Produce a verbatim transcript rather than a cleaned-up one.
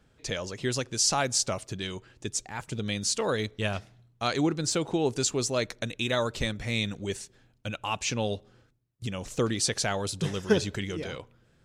Tales. Like, here's like this side stuff to do that's after the main story. Yeah. Uh, it would have been so cool if this was like an eight-hour campaign with an optional, you know, thirty-six hours of deliveries you could go yeah. do.